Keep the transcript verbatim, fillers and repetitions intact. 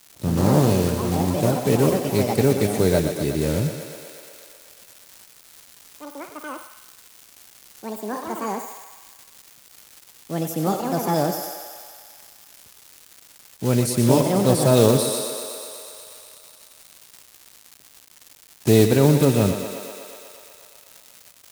¿no? Eh, militar, pero eh, creo que fue Galtieri, ¿eh? Buenísimo, dos a dos. Buenísimo, dos a dos. Buenísimo, dos a dos. Te pregunto, John.